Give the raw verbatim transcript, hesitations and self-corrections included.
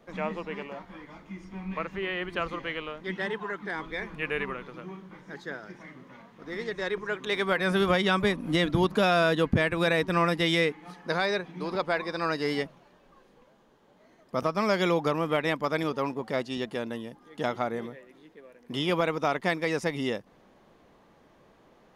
चार सौ रुपये किलो है। बर्फ़ी है, ये भी चार सौ रुपये किलो है। ये डेयरी प्रोडक्ट है आपके? ये डेयरी प्रोडक्ट है सर। अच्छा, तो देखिए ये डेयरी प्रोडक्ट लेके बैठे हैं सभी भाई यहाँ पे। ये दूध का जो फैट वगैरह इतना होना चाहिए, दिखा इधर दूध का फैट कितना होना चाहिए। पता तो ना लगे लोग घर में बैठे हैं, पता नहीं होता उनको क्या चीज़ है क्या नहीं है, क्या खा रहे हैं। घी के बारे में बता रखा है इनका, जैसा घी है।